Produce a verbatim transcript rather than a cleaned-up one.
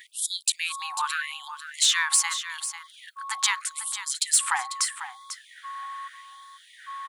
He made me what I, what I, the sheriff said, the gentle, the gentle, just friend, friend.